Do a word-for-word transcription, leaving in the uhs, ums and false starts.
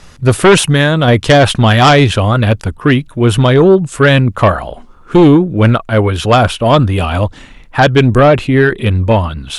The first man I cast my eyes on at the creek was my old friend Carl, who, when I was last on the isle, had been brought here in bonds.